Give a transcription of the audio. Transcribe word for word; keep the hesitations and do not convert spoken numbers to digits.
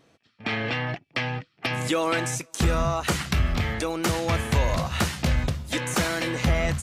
You're insecure, don't know what for. You're turning heads.